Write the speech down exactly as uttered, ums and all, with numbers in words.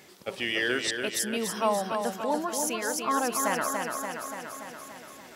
A few years. Its new home, the former Sears Auto Center.